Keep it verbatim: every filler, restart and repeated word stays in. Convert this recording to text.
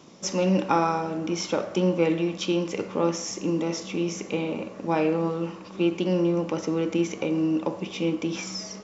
Advancements are disrupting value chains across industries while creating new possibilities and opportunities.